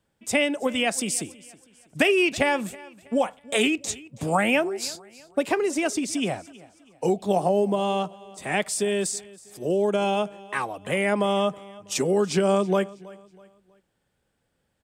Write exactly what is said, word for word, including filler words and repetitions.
ten, or the S E C. They each have, what, eight brands? Like, how many does the S E C have? Oklahoma, Texas, Florida, Alabama, Georgia, like...